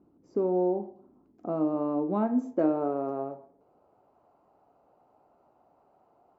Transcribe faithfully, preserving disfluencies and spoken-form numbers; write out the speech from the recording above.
So uh once the